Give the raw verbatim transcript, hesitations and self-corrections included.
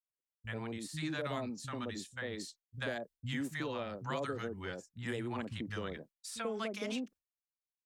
And, and when you see that on somebody's face that you feel a brotherhood with, yeah, you want to keep doing it. So like any